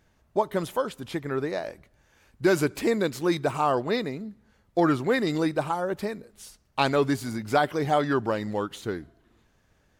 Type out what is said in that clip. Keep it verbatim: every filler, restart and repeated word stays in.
What comes first, the chicken or the egg? Does attendance lead to higher winning, or does winning lead to higher attendance? I know this is exactly how your brain works too.